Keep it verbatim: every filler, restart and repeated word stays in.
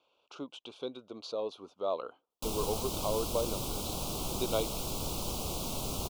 troops defended themselves with valor. They were overpowered by numbers, and the night